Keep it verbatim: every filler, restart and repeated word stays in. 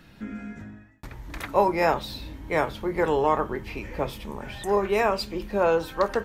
Oh yes, yes, we get a lot of repeat customers. Well yes, because record